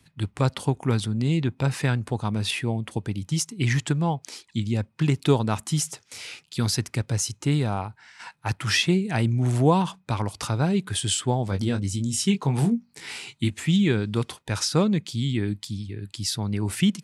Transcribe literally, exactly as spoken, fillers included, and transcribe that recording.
de ne pas trop cloisonner, de ne pas faire une programmation trop élitiste. Et justement, il y a pléthore d'artistes qui ont cette capacité à, à toucher, à émouvoir par leur travail, que ce soit, on va dire, des initiés comme vous, et puis euh, d'autres personnes qui, euh, qui, euh, qui sont néophytes,